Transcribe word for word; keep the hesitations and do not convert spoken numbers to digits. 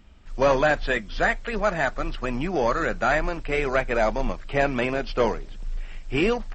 Well, that's exactly what happens when you order a Diamond K record album of Ken Maynard stories. He'll